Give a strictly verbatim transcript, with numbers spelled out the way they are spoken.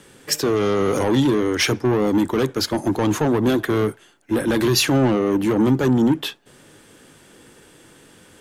Euh, alors oui, euh, chapeau à mes collègues, parce qu'encore une fois, on voit bien que l'agression euh, dure même pas une minute.